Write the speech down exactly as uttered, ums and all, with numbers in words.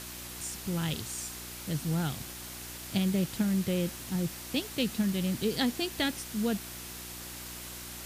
splice as well. And they turned it, I think they turned it in, I think that's what